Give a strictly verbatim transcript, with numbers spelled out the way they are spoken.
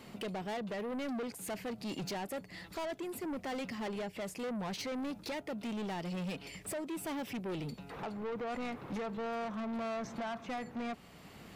के बगैर बैरून मुल्क सफर की इजाजत, खवातीन से मुतालिक हालिया फैसले माशरे में क्या तब्दीली ला रहे हैं? सऊदी सहाफी बोली, अब वो दौर है जब हम स्नैपचैट में